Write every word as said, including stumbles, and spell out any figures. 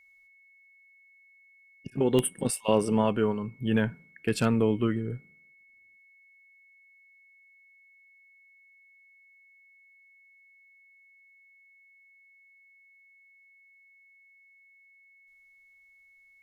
Bir de oda tutması lazım abi onun yine. Geçen de olduğu gibi.